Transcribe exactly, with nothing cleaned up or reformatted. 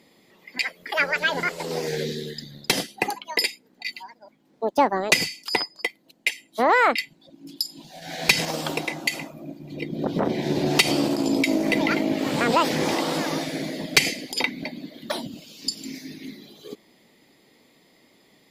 Bocor banget. Ah. enam belas.